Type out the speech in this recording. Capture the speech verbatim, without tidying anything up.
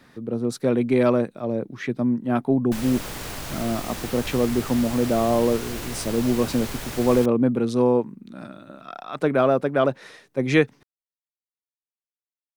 brazilské ligy, ale, ale už je tam nějakou dobu a pokračovat bychom mohli dál. Sadobu vlastně taky kupovali velmi brzo a tak dále a tak dále. Takže